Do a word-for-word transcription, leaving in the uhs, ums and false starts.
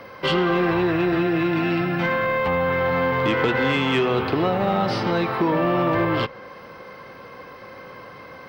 И под ее атласной кожей